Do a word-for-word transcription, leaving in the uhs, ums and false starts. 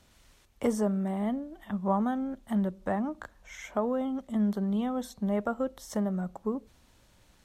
Is a man, a woman and a bank showing in the nearest neighborhood cinema group?